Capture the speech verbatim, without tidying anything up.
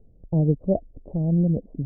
I will put time limits now.